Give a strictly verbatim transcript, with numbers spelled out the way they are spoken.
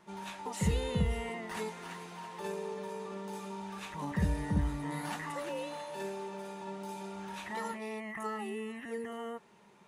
誰かいるの